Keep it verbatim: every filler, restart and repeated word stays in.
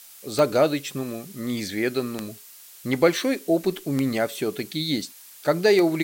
загадочному, неизведанному. Небольшой опыт у меня все-таки есть. Когда я увлекаюсь